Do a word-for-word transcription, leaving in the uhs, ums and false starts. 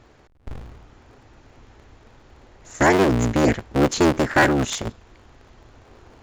салют сбер очень ты хороший